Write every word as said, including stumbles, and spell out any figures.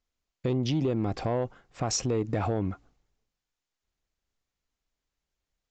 انجیل متی فصل دهم.